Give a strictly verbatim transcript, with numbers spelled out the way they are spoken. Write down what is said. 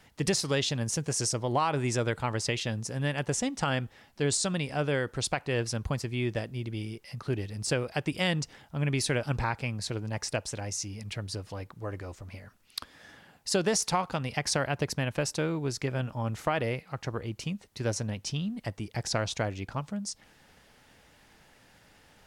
the distillation and synthesis of a lot of these other conversations. And then at the same time, there's so many other perspectives and points of view that need to be included. And so at the end, I'm going to be sort of unpacking sort of the next steps that I see in terms of like where to go from here. So this talk on the X R Ethics Manifesto was given on Friday, October eighteenth, twenty nineteen at the X R Strategy Conference.